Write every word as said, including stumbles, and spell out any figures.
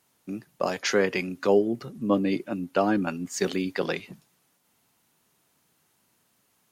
By trading gold, money and diamonds illegally.